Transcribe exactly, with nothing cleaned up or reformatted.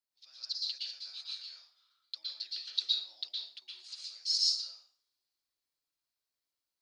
vingt-quatre, dans le département d'Antofagassta.